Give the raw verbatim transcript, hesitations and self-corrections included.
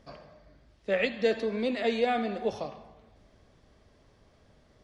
فعدة من أيام أخر.